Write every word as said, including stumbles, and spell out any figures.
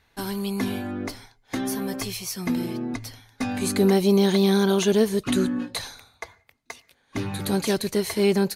Par une minute, ça motive son but. Puisque ma vie n'est rien, alors je la veux toute. Tout entière, tout à fait, dans tout